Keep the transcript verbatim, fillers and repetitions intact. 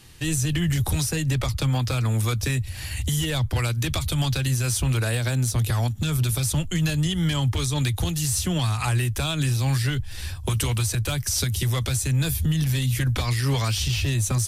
Les élus du conseil départemental ont voté hier pour la départementalisation de la R N cent quarante-neuf de façon unanime, mais en posant des conditions à, à l'État. Les enjeux autour de cet axe qui voit passer neuf mille véhicules par jour à Chiché et cinq cents